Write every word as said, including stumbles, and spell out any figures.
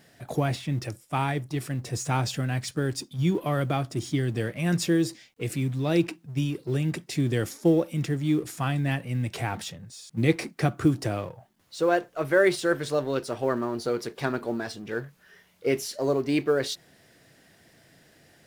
a question to five different testosterone experts. You are about to hear their answers. If you'd like the link to their full interview, find that in the captions. Nick Caputo. So at a very surface level, it's a hormone, so it's a chemical messenger. It's a little deeper.